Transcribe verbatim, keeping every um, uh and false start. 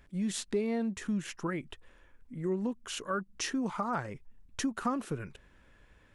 You stand too straight. Your looks are too high, too confident.